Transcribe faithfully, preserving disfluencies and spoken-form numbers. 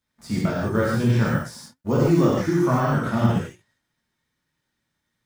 To you by Progressive Insurance. Whether you love true crime or comedy,